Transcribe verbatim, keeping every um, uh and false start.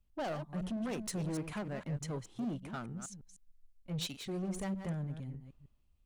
Well, I can wait till you recover until he comes. And she truly sat down again.